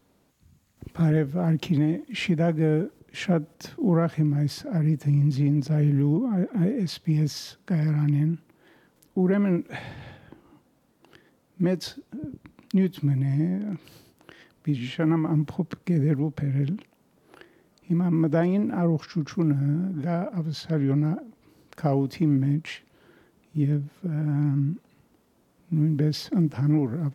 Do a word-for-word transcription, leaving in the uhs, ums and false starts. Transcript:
Բարև Արքինե, շիդագը շատ ուրախ եմ այս արիթը ինձ ինձ այլու S B S կայարանեն։ Ուրեմն մեծ նյութ մնե բիժշանամ ամփոփ գերու պերել։ Հիմա մդային առողջությունը գա ավսարյոնա քաութի մեջ եւ նույնպես ընդհանուր